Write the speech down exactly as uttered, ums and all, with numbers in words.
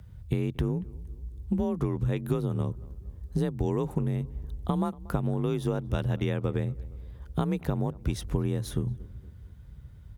এইটো বৰ দুৰ্ভাগ্যজনক যে বৰষুণে আমাক কামলৈ যোৱাত বাধা দিয়াৰ বাবে আমি কামত পিছ পৰি আছোঁ।